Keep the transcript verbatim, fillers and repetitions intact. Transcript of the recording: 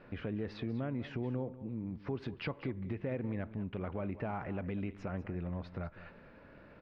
fra gli esseri umani sono mh, forse ciò che determina appunto la qualità e la bellezza anche della nostra